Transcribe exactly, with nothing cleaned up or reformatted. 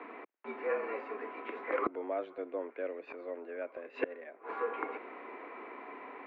Идеальная синтетическая... Бумажный дом, первый сезон, девятая серия.